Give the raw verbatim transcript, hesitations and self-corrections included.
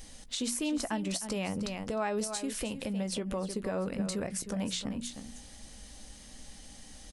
She seemed to understand, though I was too faint and miserable to go into explanations.